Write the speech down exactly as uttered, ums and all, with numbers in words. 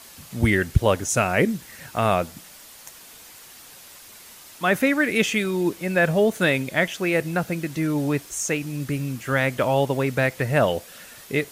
weird plug aside. Uh, my favorite issue in that whole thing actually had nothing to do with Satan being dragged all the way back to hell. It